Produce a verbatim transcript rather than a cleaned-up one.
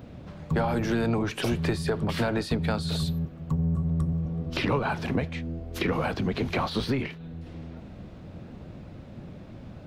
Yağ hücrelerine uyuşturucu testi yapmak neredeyse imkansız. Kilo verdirmek, kilo verdirmek imkansız değil.